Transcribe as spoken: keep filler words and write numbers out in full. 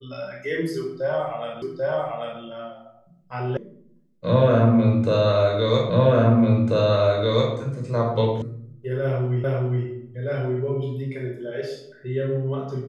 الجيمز وبتاع على بتاع على ال على اللاب. اه يا عم انت جربت اه يا عم انت جربت انت تلعب بابجي؟ يا لهوي لهوي يا لهوي، بابجي دي كانت العشق ايام وقت